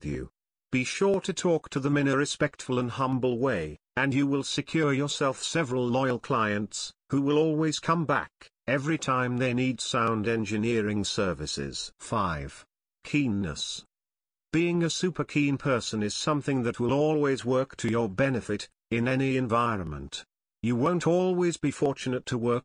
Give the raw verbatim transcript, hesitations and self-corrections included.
you. Be sure to talk to them in a respectful and humble way, and you will secure yourself several loyal clients, who will always come back, every time they need sound engineering services. five. Keenness. Being a super keen person is something that will always work to your benefit, in any environment. You won't always be fortunate to work